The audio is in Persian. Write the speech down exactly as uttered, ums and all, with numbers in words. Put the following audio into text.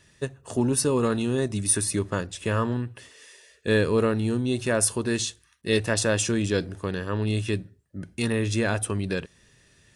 خلوص اورانیوم دویست و سی و پنج که همون اورانیومیه که از خودش تشعشع ایجاد میکنه، همونیه که انرژی اتمی داره.